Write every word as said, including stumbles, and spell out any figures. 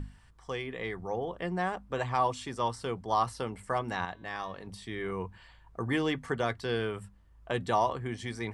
played a role in that, but how she's also blossomed from that now into a really productive adult who's using